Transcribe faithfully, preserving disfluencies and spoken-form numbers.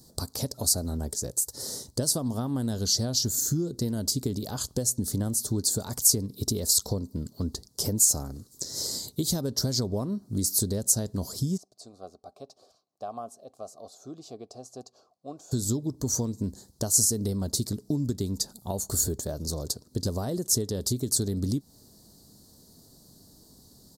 Parkett auseinandergesetzt. Das war im Rahmen meiner Recherche für den Artikel die acht besten Finanztools für Aktien, E T Fs, Konten und Kennzahlen. Ich habe Treasure One, wie es zu der Zeit noch hieß, bzw. Parkett, damals etwas ausführlicher getestet und für so gut befunden, dass es in dem Artikel unbedingt aufgeführt werden sollte. Mittlerweile zählt der Artikel zu den beliebten